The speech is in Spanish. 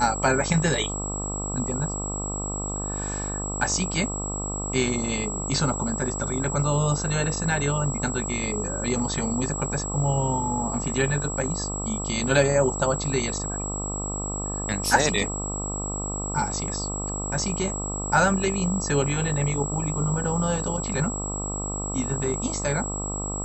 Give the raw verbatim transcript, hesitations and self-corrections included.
para la gente de ahí, ¿me entiendes? Así que eh, hizo unos comentarios terribles cuando salió del escenario, indicando que habíamos sido muy descorteses como anfitriones del país y que no le había gustado a Chile y el escenario. ¿En serio? Así, que, así es. Así que Adam Levine se volvió el enemigo público número uno de todo Chile, ¿no? Y desde Instagram